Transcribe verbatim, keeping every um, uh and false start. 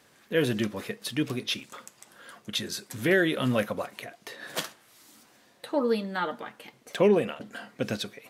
There's a duplicate. It's a duplicate cheap, which is very unlike a black cat. Totally not a black cat. Totally not, but that's okay.